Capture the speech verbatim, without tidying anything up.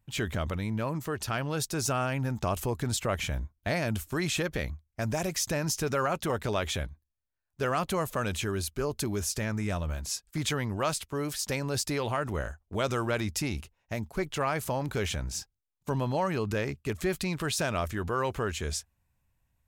Furniture company known for timeless design and thoughtful construction, and free shipping, and that extends to their outdoor collection. Their outdoor furniture is built to withstand the elements, featuring rust-proof stainless steel hardware, weather-ready teak, and quick-dry foam cushions. For Memorial Day, get fifteen percent off your Burrow purchase